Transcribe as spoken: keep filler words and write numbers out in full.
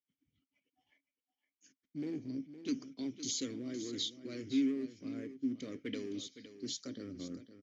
Mohawk took off the survivors while Hero fired two torpedoes to scuttle her.